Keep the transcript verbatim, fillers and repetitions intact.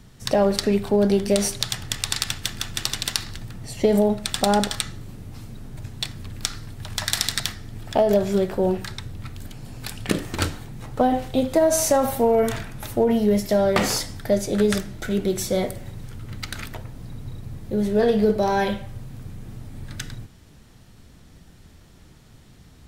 That was pretty cool. They just swivel, bob. Oh, that was really cool. But it does sell for forty U S dollars because it is a pretty big set. It was a really good buy.